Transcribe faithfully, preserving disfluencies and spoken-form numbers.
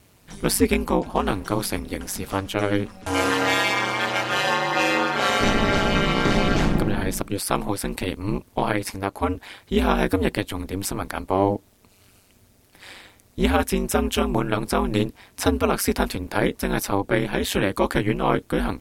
律師警告可能構成刑事犯罪。今日係十月三號星期五，我係程達坤，以下係今日嘅重點新聞簡報。以下戰爭將滿兩週年，親巴勒斯坦團體正係籌備喺雪梨歌劇院內舉行